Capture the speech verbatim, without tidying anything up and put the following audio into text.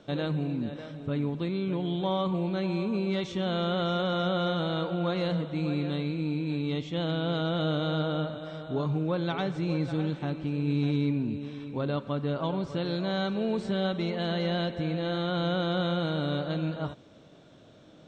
لهم فيضل الله من يشاء ويهدي من يشاء وهو العزيز الحكيم ولقد أرسلنا موسى بآياتنا أن أخ